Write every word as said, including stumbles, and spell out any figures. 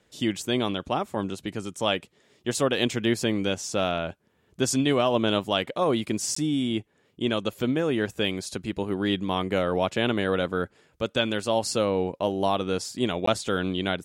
huge thing on their platform, just because it's like you're sort of introducing this uh, this new element of like, oh, you can see, you know, the familiar things to people who read manga or watch anime or whatever, but then there's also a lot of this, you know, Western United